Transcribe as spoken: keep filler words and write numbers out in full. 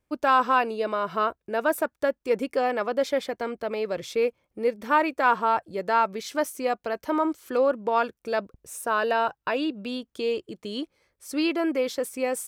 भूताः नियमाः नवसप्तत्यधिक नवदशशतं तमे वर्षे निर्धारिताः यदा विश्वस्य प्रथमं फ्लोर बॉल क्लब् साला ऐ बि के इति स्वीडन् देशस्य